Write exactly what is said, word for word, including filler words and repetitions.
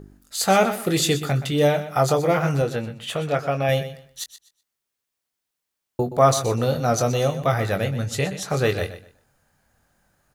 Serve receive खान्थिया आजावग्रा हान्जाजों थिसनजाखानाय पास हरनो नाजानायाव बाहायजानाय मोनसे साजायलाय।